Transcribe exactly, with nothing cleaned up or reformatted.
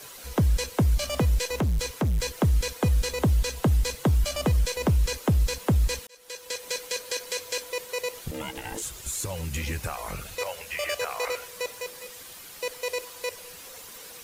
Som digital. Som digital.